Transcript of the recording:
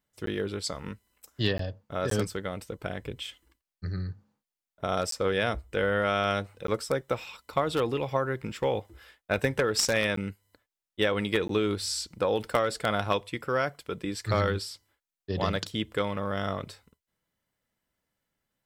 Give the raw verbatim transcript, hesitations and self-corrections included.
three years or something. Yeah. Uh, since we got into the package. Mm-hmm. Uh, so yeah, they're. Uh, it looks like the cars are a little harder to control. I think they were saying, yeah, when you get loose, the old cars kind of helped you correct, but these cars mm-hmm. want to keep going around.